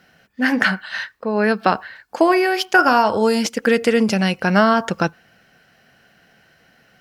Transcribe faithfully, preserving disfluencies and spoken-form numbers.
なんか、こうやっぱ、こういう人が応援してくれてるんじゃないかなとか